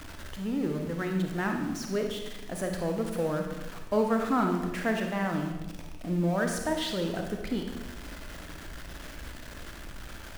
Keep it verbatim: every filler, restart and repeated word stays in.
view of the range of mountains, which, as I told before, overhung the Treasure Valley, and more especially of the peak.